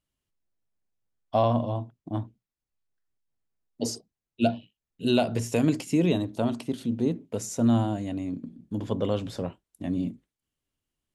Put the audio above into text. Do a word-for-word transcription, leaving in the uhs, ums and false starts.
اه اه اه. بص، لا لا، بتتعمل كتير يعني، بتتعمل كتير في البيت، بس انا يعني ما بفضلهاش بصراحة يعني.